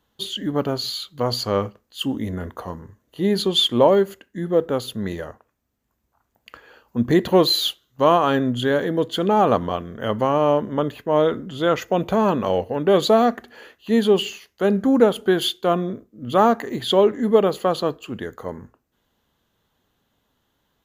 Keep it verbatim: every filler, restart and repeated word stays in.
über das Wasser zu ihnen kommen. Jesus läuft über das Meer. Und Petrus war ein sehr emotionaler Mann. Er war manchmal sehr spontan auch. Und er sagt, Jesus, wenn du das bist, dann sag, ich soll über das Wasser zu dir kommen.